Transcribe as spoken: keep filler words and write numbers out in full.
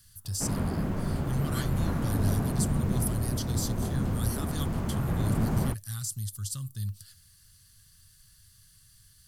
to say no. And what I mean by that, I just want to be financially secure where I have the opportunity if my kid asks me for something